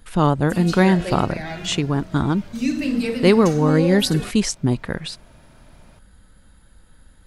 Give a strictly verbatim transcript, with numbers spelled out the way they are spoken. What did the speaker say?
father and grandfather, she went on. They were warriors and feast makers.